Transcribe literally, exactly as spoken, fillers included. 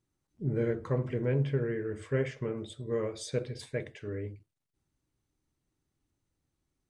The complimentary refreshments were satisfactory.